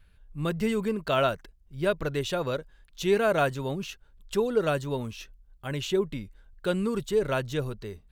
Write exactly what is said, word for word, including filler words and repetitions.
मध्ययुगीन काळात या प्रदेशावर चेरा राजवंश, चोल राजवंश आणि शेवटी कन्नूरचे राज्य होते.